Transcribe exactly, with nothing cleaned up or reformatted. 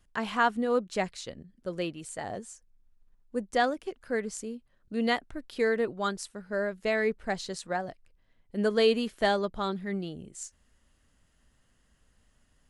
"I have no objection," the lady says. With delicate courtesy, Lunete procured at once for her a very precious relic, and the lady fell upon her knees.